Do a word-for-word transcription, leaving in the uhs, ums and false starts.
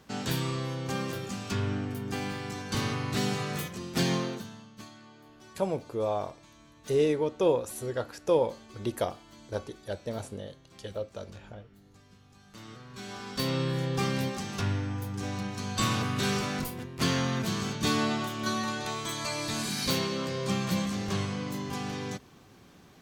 科目は英語と数学と理科だってやってますね。理系だったんで、はい。